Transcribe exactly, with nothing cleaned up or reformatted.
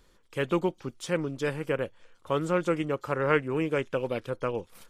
개도국 부채 문제 해결에 건설적인 역할을 할 용의가 있다고 밝혔다고